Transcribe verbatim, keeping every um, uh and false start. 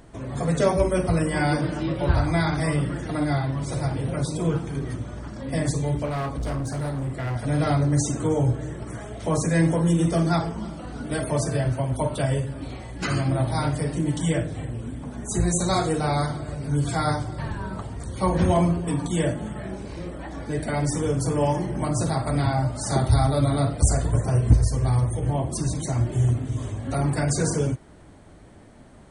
ข้าพเจ้าพร้อมด้วยภรรยาออกทางหน้าให้พนักงานสถานีราชทูตแห่งสปปลาวประจำสหรัฐอเมริกาแคนาดาและเม็กซิโกขอแสดงความยินดีต้อนรับและขอแสดงความขอบใจยังประธานแขกที่มีเกียรติซึ่งในสละเวลามีค่าเข้าร่วมเป็นเกียรติในการเฉลิมฉลองวันสถาปนาสาธารณรัฐประชาธิปไตยประชาชนลาวครบรอบสี่สิบสามปีตามการเชื้อเชิญ